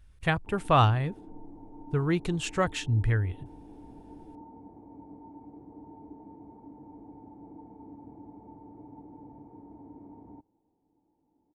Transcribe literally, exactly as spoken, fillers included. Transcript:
Chapter five, The Reconstruction Period.